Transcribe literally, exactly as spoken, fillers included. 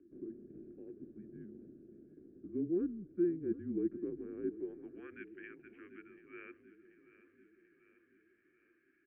could possibly do. The one thing I do like about my iPhone, the one advantage of it is that